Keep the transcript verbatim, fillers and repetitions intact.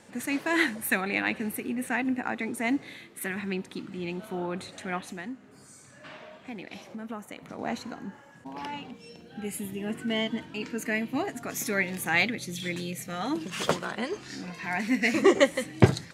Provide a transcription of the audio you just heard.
the sofa, so Ollie and I can sit either side and put our drinks in instead of having to keep leaning forward to an ottoman. Anyway, my last April, where's she gone? Alright, this is the ottoman April's going for. It's got storage inside, which is really useful. Put all that in. I'm gonna power the things.